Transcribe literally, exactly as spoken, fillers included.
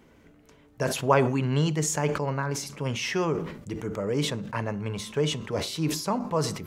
That's why we need the cycle analysis to ensure the preparation and administration to achieve some positive